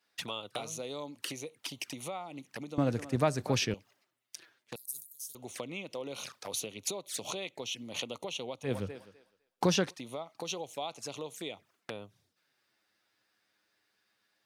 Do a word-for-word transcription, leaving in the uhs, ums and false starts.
אז היום, כי, זה, כי כתיבה, אני תמיד אומר את זה, כתיבה זה כושר. כושר גופני, אתה הולך, אתה עושה ריצות, שוחק, כושר, חדר כושר, whatever. כושר כתיבה, כושר הופעה, אתה צריך להופיע.